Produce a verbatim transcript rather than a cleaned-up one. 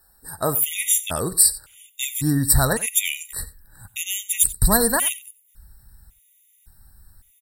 of notes, you tell it, play that.